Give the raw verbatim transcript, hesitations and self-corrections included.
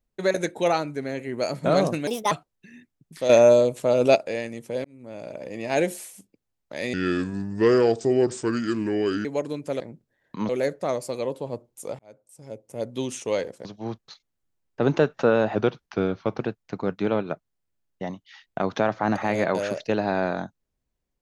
ابعد الكوره عن دماغي بقى اه ماليش دعوه. ف... فلا يعني فاهم يعني عارف يعني ده يعتبر فريق اللي هو ايه برضه انت لو لو لعبت على ثغراته هت... هت... هت... هتدوش شويه فاهم. مظبوط. طب انت ت- حضرت فترة جوارديولا ولا لا؟ يعني او تعرف عنها حاجة او آه، شفت لها